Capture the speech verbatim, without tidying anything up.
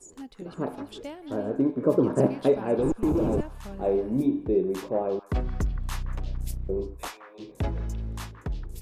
Natürlich mit fünf Sternen. I think because of my I, I don't think I, I meet the requirement.